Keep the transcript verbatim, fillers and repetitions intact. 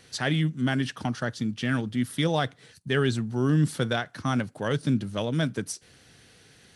How do you manage contracts in general? Do you feel like there is room for that kind of growth and development that's